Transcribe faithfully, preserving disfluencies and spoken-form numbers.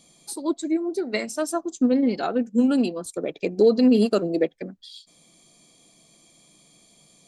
सोच रही हूँ मुझे वैसा सा कुछ मिल नहीं रहा, अभी ढूंढूंगी मैं उसको बैठ के, दो दिन यही करूंगी बैठ के मैं।